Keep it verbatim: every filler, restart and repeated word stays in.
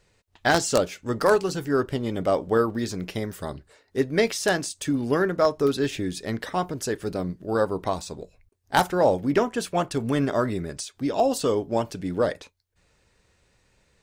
As such, regardless of your opinion about where reason came from, it makes sense to learn about those issues and compensate for them wherever possible. After all, we don't just want to win arguments, we also want to be right.